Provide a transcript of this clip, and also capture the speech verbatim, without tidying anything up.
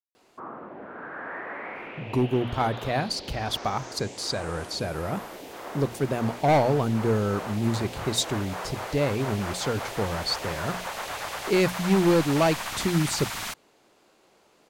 Google Podcasts, CastBox, et cetera, et cetera. Look for them all under Music History Today when you search for us there. If you would like to subscribe,